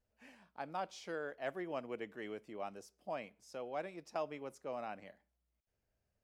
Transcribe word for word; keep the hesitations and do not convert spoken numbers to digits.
I'm not sure everyone would agree with you on this point, so why don't you tell me what's going on here?